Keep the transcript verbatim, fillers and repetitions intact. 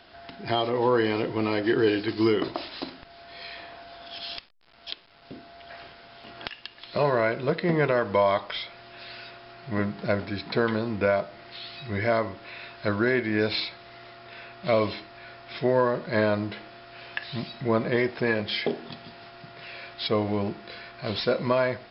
how to orient it when I get ready to glue. Alright, looking at our box, I've determined that we have a radius of four and one eighth inch. So we'll I've set my